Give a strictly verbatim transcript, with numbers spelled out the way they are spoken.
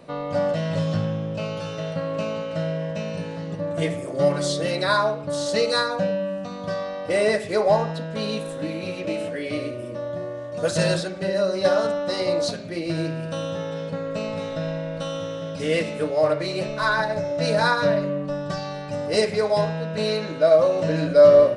If you want to sing out, sing out. If you want to be free, be free. 'Cause there's a million things to be. If you want to be high, be high. If you want to be low, be low.